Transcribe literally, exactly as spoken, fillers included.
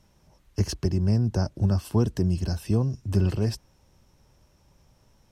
Experimenta una fuerte migración del resto